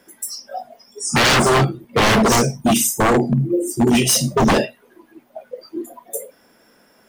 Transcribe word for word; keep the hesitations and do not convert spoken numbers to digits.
Água, pedra e fogo, fuja se puder.